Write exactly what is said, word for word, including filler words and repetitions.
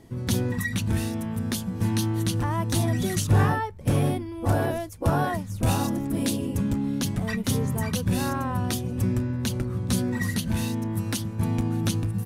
I can't describe in words what's wrong with me, and it feels like a crime.